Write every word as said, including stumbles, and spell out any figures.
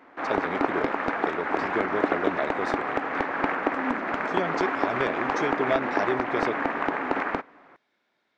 찬성이 필요해. 이거 부결로 결론 날 것으로 보입니다. 휴양지 괌에 일주일 동안 다리 묶여서